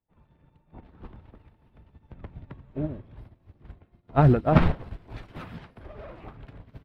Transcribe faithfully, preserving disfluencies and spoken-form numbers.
اوه اهلا اهلا.